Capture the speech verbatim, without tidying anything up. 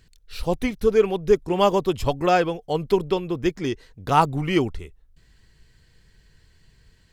সতীর্থদের মধ্যে ক্রমাগত ঝগড়া এবং অন্তর্দ্বন্দ্ব দেখলে গা গুলিয়ে ওঠে।